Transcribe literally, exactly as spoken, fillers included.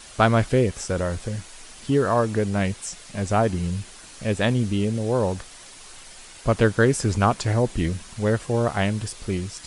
By my faith, said Arthur, here are good knights, as I deem, as any be in the world. But their grace is not to help you, wherefore I am displeased.